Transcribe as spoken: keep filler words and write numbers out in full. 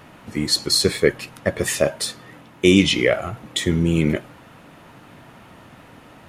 the specific epithet "aegea" to mean